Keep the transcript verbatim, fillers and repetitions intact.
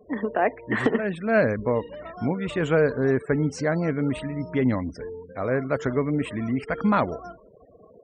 Tak? Źle, źle, bo mówi się, że Fenicjanie wymyślili pieniądze, ale dlaczego wymyślili ich tak mało?